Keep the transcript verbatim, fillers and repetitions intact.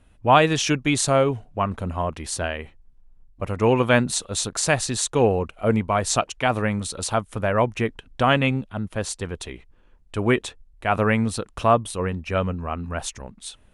Why this should be so, one can hardly say. But at all events, a success is scored only by such gatherings as have for their object dining and festivity, to wit, gatherings at clubs or in German-run restaurants.